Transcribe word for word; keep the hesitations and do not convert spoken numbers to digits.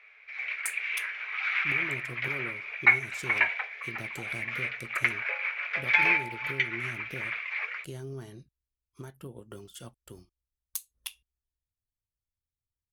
Gumedo golo me acel i dakika adek keken dok gumedo golo me adek ki angwen ma tuko dong cok tum.